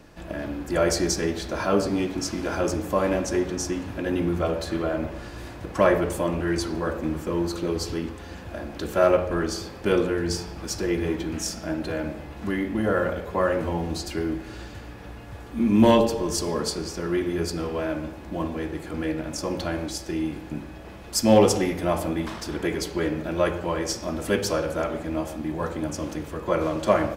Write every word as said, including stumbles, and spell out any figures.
Um, the I C S H, the housing agency, the housing finance agency, and then you move out to um, the private funders. We're working with those closely, um, developers, builders, estate agents, and um, we, we are acquiring homes through multiple sources. There really is no um, one way they come in, and sometimes the smallest lead can often lead to the biggest win, and likewise on the flip side of that we can often be working on something for quite a long time.